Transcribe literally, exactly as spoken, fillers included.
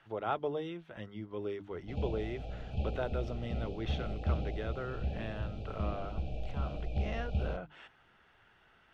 what I believe and you believe what you believe, but that doesn't mean that we shouldn't come together and uh, come together